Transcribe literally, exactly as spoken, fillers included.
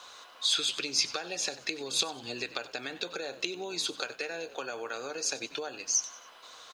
Sus principales activos son el departamento creativo y su cartera de colaboradores habituales.